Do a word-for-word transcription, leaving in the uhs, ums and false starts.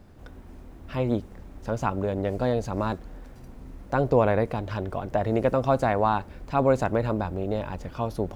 ให้อีกสักสามเดือนยังก็ยังสามารถตั้งตัวอะไรได้การทันก่อนแต่ทีนี้ก็ต้องเข้าใจว่าถ้าบริษัทไม่ทำแบบนี้เนี่ยอาจจะเข้าสู่